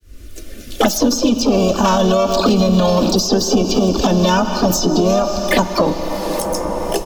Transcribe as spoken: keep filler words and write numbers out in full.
La société a alors pris le nom de Société Primaire Princière C A C O.